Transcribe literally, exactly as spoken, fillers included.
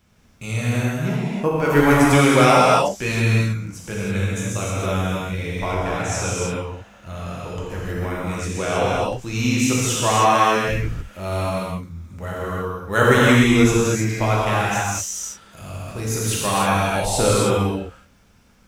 And yeah, hope everyone's doing well. It's been it's been a minute since I've done a podcast, so uh, hope everyone is well. Please subscribe um, wherever wherever you listen to these podcasts. Uh, please subscribe. Also,